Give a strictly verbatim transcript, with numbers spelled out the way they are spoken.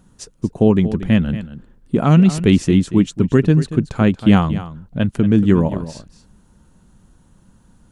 According to Pennant, the only species which the Britons could take young and familiarise.